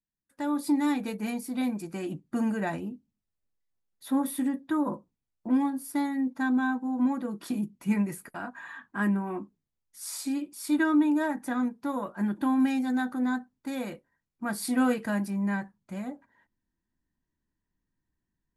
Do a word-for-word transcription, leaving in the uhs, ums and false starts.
蓋をしないで電子レンジでいっぷんぐらい。そうすると、温泉卵もどきっていうんですか？あの、し、白身がちゃんと、あの、透明じゃなくなって、まあ、白い感じになって、